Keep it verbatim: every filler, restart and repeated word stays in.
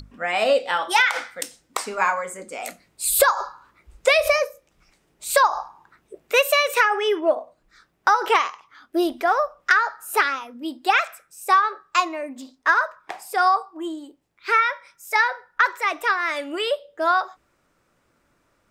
right? Outside yeah. for two hours a day. So, this is, so, this is how we roll. Okay, we go outside, we get some energy up, so we have some outside time. We go